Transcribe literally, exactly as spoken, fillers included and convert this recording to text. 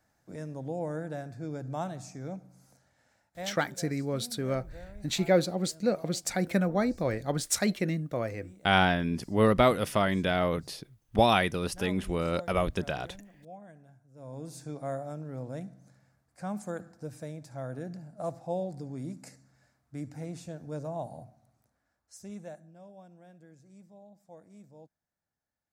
in the Lord and who admonish you. Attracted he was to her, and she goes, I was look I was taken away by it. I was taken in by him. And we're about to find out why those things were about the dad. Warn those who are unruly, comfort the faint-hearted, uphold the weak, be patient with all. See that no one renders evil for evil.